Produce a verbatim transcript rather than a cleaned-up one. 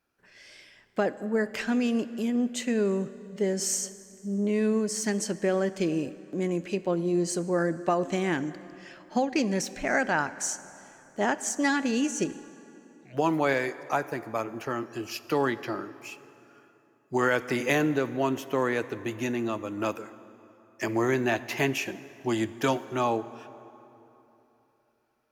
But we're coming into this new sensibility. Many people use the word both and. Holding this paradox, that's not easy. One way I think about it in, term, in story terms, we're at the end of one story at the beginning of another. And we're in that tension where you don't know